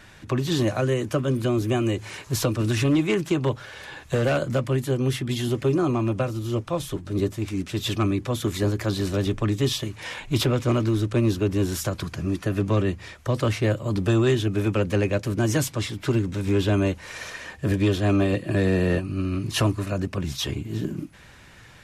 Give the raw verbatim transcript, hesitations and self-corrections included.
politycznej, ale to będą zmiany z całą pewnością niewielkie, bo Rada Polityczna musi być uzupełniona. Mamy bardzo dużo posłów. Będzie w tej chwili, przecież mamy i posłów, każdy jest w Radzie Politycznej i trzeba tę radę uzupełnić zgodnie ze statutem. I te wybory po to się odbyły, żeby wybrać delegatów na zjazd, spośród których wybierzemy, wybierzemy e, członków Rady Politycznej.